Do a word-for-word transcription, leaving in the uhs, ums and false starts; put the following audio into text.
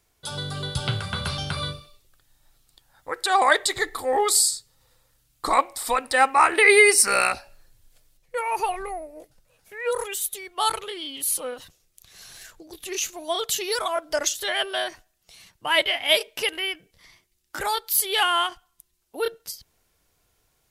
Und der heutige Gruß kommt von der Marliese. Ja, hallo, hier ist die Marliese. Und ich wollte hier an der Stelle meine Enkelin Grazia und